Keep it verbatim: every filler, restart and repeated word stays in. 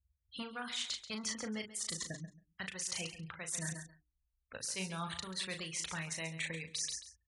He rushed into the midst of them and was taken prisoner, but soon after was released by his own troops,